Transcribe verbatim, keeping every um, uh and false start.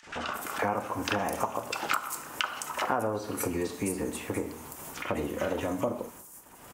كهربكم تاعي فقط. هذا وصلت اليو اس بي زد شوفي خليه على جنب برضو.